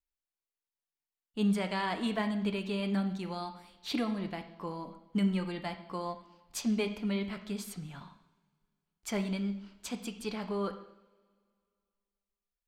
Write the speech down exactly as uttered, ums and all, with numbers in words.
인자가 이방인들에게 넘기워 희롱을 받고 능욕을 받고 침뱉음을 받겠으며 저희는 채찍질하고